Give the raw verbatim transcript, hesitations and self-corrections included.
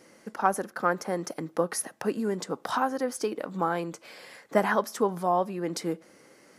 positive content and books that put you into a positive state of mind that helps to evolve you into